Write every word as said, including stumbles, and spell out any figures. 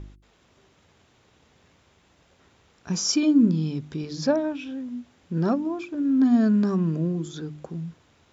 Осенние пейзажи, наложенные на музыку.